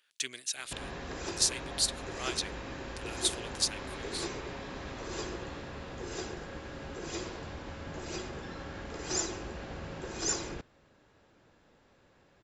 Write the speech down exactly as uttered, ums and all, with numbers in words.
Two minutes after, with the same obstacle rising, the lads followed the same course.